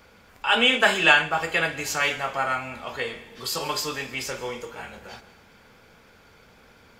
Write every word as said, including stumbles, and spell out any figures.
Ano yung dahilan? Bakit ka nag-decide na parang, okay, gusto ko mag-student visa going to Canada?